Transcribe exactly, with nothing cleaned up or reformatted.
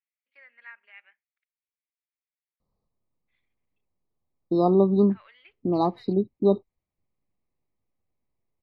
كده نلعب لعبة. يلا بينا. هقولك نلعب شليك، يلا.